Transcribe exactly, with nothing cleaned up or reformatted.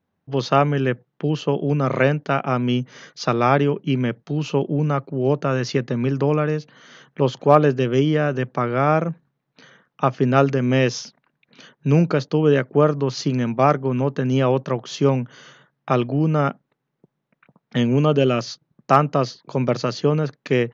Sammy le puso una renta a mi salario y me puso una cuota de siete mil dólares, los cuales debía de pagar a final de mes. Nunca estuve de acuerdo, sin embargo, no tenía otra opción alguna. En una de las tantas conversaciones que